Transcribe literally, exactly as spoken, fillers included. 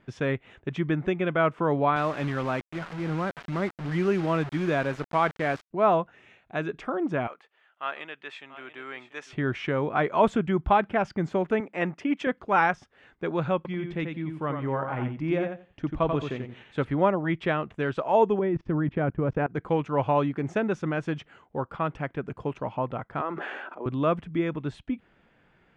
to say that you've been thinking about for a while and you're like, yeah, you know what, I might really want to do that as a podcast. Well, as it turns out, uh, in addition to uh, in doing addition this to here show, I also do podcast consulting and teach a class that will help you take, take you from, from your idea to, to publishing. publishing. So if you want to reach out, there's all the ways to reach out to us at The Cultural Hall. You can send us a message or contact at the cultural hall dot com. I would love to be able to speak